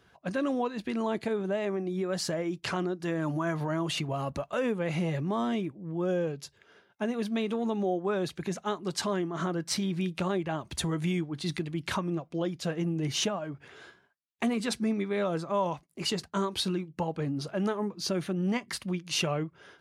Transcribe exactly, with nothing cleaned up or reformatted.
I don't know what it's been like over there in the U S A, Canada, and wherever else you are, but over here, my word. And it was made all the more worse because at the time I had a T V guide app to review, which is going to be coming up later in this show. And it just made me realise, oh, it's just absolute bobbins. And that, so for next week's show,